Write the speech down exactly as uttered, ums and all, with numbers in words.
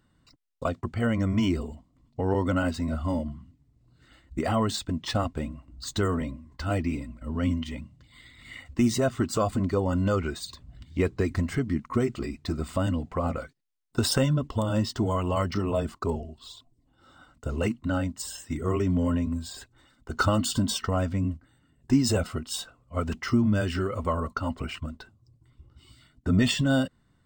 like preparing a meal or organizing a home. The hours spent chopping, stirring, tidying, arranging. These efforts often go unnoticed, yet they contribute greatly to the final product. The same applies to our larger life goals. The late nights, the early mornings, the constant striving, these efforts are the true measure of our accomplishment. The Mishnah